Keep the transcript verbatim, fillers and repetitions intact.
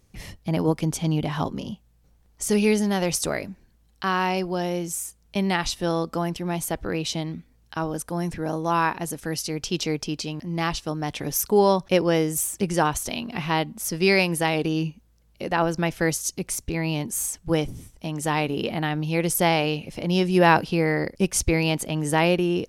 and it will continue to help me. So here's another story. I was in Nashville going through my separation. I was going through a lot as a first-year teacher teaching Nashville Metro School. It was exhausting. I had severe anxiety. That was my first experience with anxiety. And I'm here to say, if any of you out here experience anxiety